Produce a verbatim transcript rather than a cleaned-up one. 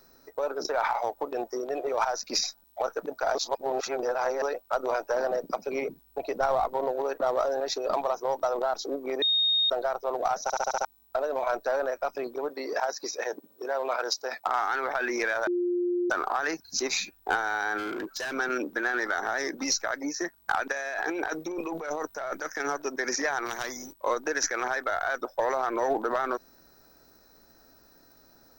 weerarka isaga xaxo ku dhintay nin iyo xaaskiis marka dibka ay soo muushin heelahay aad waxaan taaganahay qafkii ninkii dhaawac buu noqday dhaawacada meeshii ambulance loo qaaday gaar soo geeday dangaarta lagu aasay anaga waxaan taaganahay qafkii gabadhii xaaskiis ahayd ilaahay una xariistay aniga waxa la yiraahdaa علي شيف جامن بناني بهاي بيسك عديسة هذا أن أدون لو بهرتا ده كان هذا درسيها هاي أو درس كان هاي بعد حولها نوع ببانو